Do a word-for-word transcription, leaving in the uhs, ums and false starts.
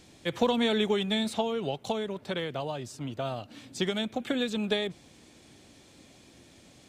포럼이 열리고 있는 서울 워커힐 호텔에 나와 있습니다. 지금은 포퓰리즘 대